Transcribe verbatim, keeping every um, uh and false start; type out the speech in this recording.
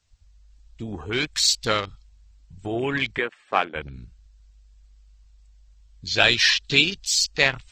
Du höchster Wohlgefallen. Sei stets der